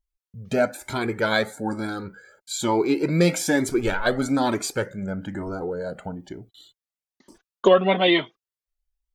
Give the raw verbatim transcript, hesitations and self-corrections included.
depth kind of guy for them. So it, it makes sense. But yeah, I was not expecting them to go that way at twenty-two. Gordon, what about you?